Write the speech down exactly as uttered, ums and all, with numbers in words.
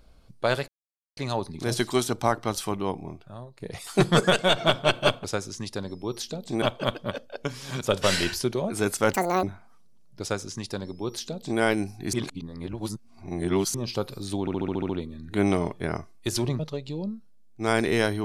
Bei Recklinghausen liegt das. Das ist der größte Parkplatz vor Dortmund. Ah, okay. Das heißt, es ist nicht deine Geburtsstadt? Nein. Seit wann lebst du dort? Seit zweitausend. Das heißt, es ist nicht deine Geburtsstadt? Nein. Ist Gelosen. Stadt Solingen. Genau, ja. Ist Solingen Region? Nein, eher